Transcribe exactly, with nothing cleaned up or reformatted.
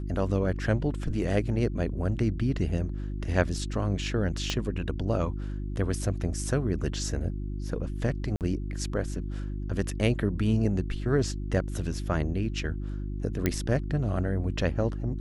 and although I trembled for the agony it might one day be to him to have his strong assurance shivered at a blow, there was something so religious in it, so affectingly expressive of its anchor being in the purest depths of his fine nature, that the respect and honor in which I held him